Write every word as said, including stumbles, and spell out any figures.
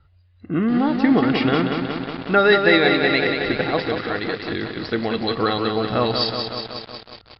Mm, not too much, no. No, they, they, they make it to the house they were trying to get to, because they wanted to look around their old house.